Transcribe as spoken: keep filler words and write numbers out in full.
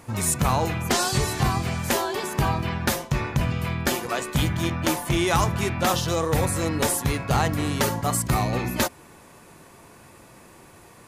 искал, все искал, все искал. И гвоздики, и фиалки, даже розы на свидание таскал.